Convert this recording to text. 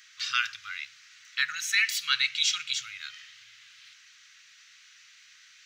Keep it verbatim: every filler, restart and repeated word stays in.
হারতে পারে। অ্যাডোলেসেন্টস মানে কিশোর কিশোরীরা।